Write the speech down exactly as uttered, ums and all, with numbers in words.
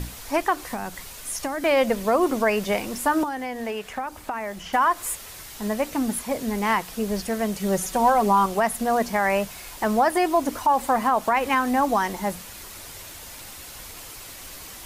Pickup truck started road raging. Someone in the truck fired shots and the victim was hit in the neck. He was driven to a store along West Military and was able to call for help. Right now, no one has